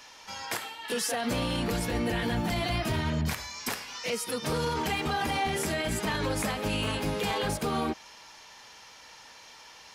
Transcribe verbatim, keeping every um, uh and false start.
Tus amigos vendrán a celebrar. Es tu cumple y por eso estamos aquí. Que los cum